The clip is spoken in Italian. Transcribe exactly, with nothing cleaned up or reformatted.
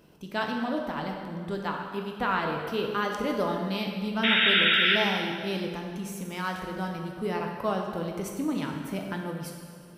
in modo tale appunto da evitare che altre donne vivano quello che lei e le tantissime altre donne di cui ha raccolto le testimonianze hanno vissuto.